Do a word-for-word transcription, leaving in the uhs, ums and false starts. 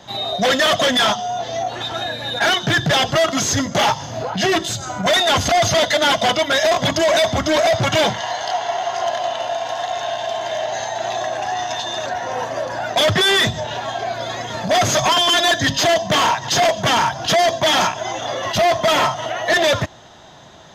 wonya konya M P P abroad simpa youth when your first work na akodo me ebudu ebudu ebudu obi what's on manage the chop bar chop bar chop bar chop bar in a